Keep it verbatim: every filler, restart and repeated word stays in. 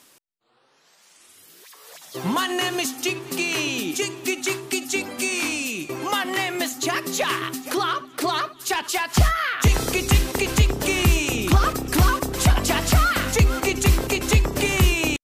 My name is Chicky, Chicky, Chicky, Chicky. My name is Cha Cha, Clop, Clop, Cha Cha Cha. Chicky, Chicky, Chicky, Clop, Clop, Cha Cha Cha. Chicky, Chicky, Chicky.